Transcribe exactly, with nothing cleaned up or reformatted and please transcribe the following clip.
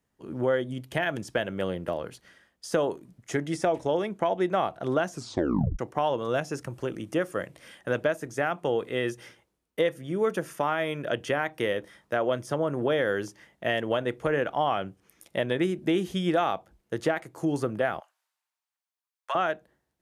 where you can't even spend a million dollars. So should you sell clothing? Probably not, unless it's a problem, unless it's completely different. And the best example is if you were to find a jacket that when someone wears and when they put it on and they, they heat up, the jacket cools them down. But